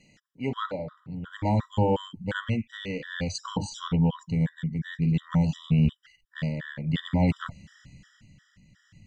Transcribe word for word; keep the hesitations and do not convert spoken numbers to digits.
io rimango veramente eh, scosso le volte che vedo delle immagini eh, di animali